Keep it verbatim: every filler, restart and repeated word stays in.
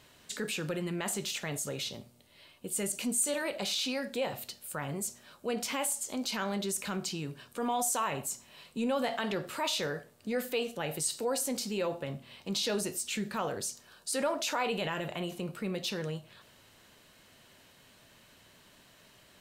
Scripture, but in the Message translation. It says, "Consider it a sheer gift, friends, when tests and challenges come to you from all sides. You know that under pressure, your faith life is forced into the open and shows its true colors. So don't try to get out of anything prematurely.